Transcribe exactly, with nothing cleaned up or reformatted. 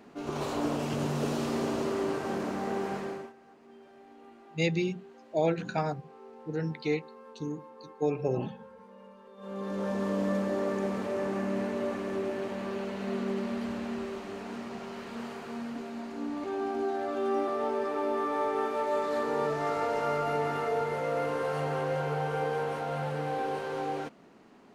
Maybe old Khan couldn't get through the coal hole.